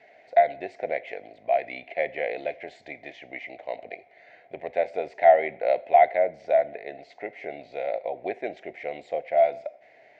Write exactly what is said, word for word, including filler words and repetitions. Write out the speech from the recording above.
and disconnections by the Ikeja Electricity Distribution Company. The protesters carried uh, placards and inscriptions uh, with inscriptions such as